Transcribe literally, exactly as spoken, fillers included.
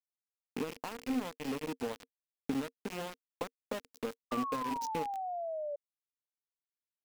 When Arjun was a little boy, he loved to watch bird sunset and parents too.